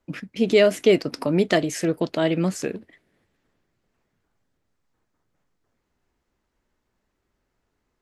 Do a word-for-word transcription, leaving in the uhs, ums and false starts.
フィギュアスケートとか見たりすることあります？